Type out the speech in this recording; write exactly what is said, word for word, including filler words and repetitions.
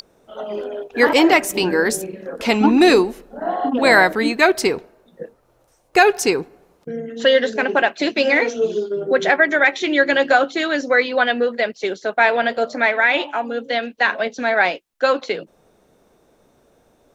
Your index fingers can move wherever you go to. Go to. So you're just going to put up two fingers. Whichever direction you're going to go to is where you want to move them to. So if I want to go to my right, I'll move them that way to my right. Go to.